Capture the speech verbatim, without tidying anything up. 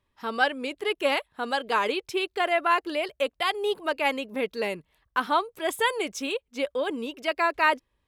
हमर मित्रकेँ हमर गाड़ी ठीक करयबाक लेल एकटा नीक मैकेनिक भेटलनि आ हम प्रसन्न छी जे ओ नीक जकाँ काज